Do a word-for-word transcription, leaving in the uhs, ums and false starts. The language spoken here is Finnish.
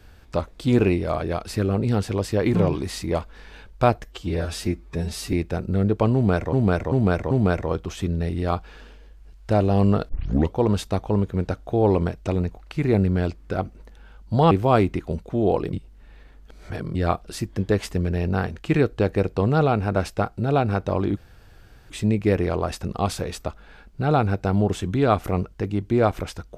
kirjaa ja siellä on ihan sellaisia irrallisia mm. pätkiä sitten siitä. Ne on jopa numero, numero, numero, numeroitu sinne ja täällä on kolmesataakolmekymmentäkolme tällainen kirja nimeltä Maavi vaiti kun kuoli. Ja sitten teksti menee näin. Kirjoittaja kertoo nälänhädästä. Nälänhätä oli yksi nigerialaisten aseista. Nälänhätä mursi Biafran, teki Biafrasta